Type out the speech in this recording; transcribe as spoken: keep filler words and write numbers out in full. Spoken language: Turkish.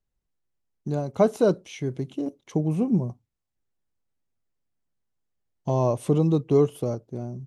Yani kaç saat pişiyor peki? Çok uzun mu? Aa, fırında dört saat yani.